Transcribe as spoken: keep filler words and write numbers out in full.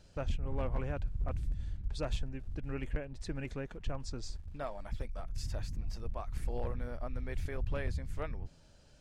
possession, although Holly had, had possession, they didn't really create any, too many clear-cut chances. No, and I think that's testament to the back four and, uh, and the midfield players in front.